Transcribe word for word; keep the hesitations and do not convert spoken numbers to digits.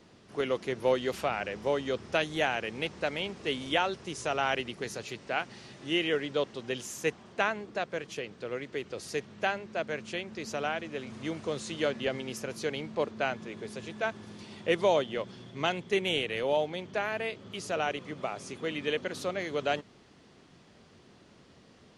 Quello che voglio fare, voglio tagliare nettamente gli alti salari di questa città. Ieri ho ridotto del settanta per cento, lo ripeto, settanta per cento i salari del, di un consiglio di amministrazione importante di questa città, e voglio mantenere o aumentare i salari più bassi, quelli delle persone che guadagnano